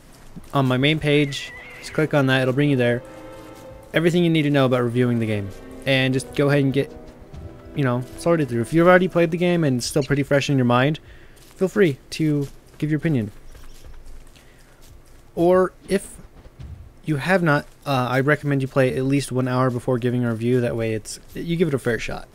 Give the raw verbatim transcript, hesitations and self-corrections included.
on my main page. Just click on that, it'll bring you there. Everything you need to know about reviewing the game. And just go ahead and get, you know, sorted through. If you've already played the game and it's still pretty fresh in your mind, feel free to give your opinion. Or if you have not, uh, I recommend you play at least one hour before giving a review. That way it's you give it a fair shot.